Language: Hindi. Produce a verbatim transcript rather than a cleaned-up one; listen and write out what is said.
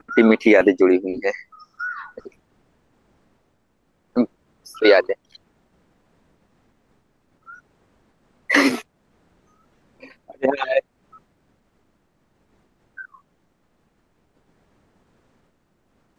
खट्टी मीठी यादें जुड़ी हुई है, यादें।